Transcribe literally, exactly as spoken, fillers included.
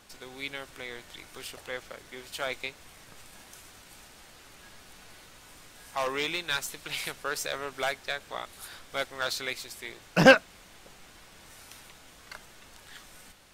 to the winner, player three, push to player five, give striking. Oh, really? Nasty playing first ever blackjack? Wow. Well, congratulations to you.